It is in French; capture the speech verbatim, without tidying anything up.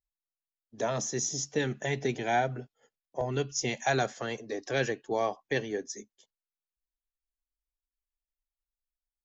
Dans ces systèmes intégrables, on obtient à la fin des trajectoires périodiques.